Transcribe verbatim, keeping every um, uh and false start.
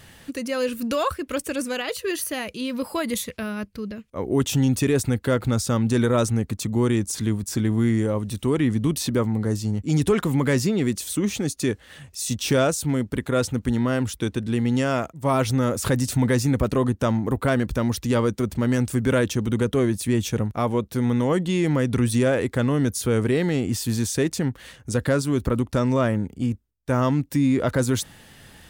Ты делаешь вдох и просто разворачиваешься и выходишь э, оттуда. Очень интересно, как на самом деле разные категории целев- целевые аудитории ведут себя в магазине. И не только в магазине, ведь в сущности сейчас мы прекрасно понимаем, что это для меня важно сходить в магазин и потрогать там руками, потому что я в этот момент выбираю, что я буду готовить вечером. А вот многие мои друзья экономят свое время и в связи с этим заказывают продукты онлайн. И там ты оказываешься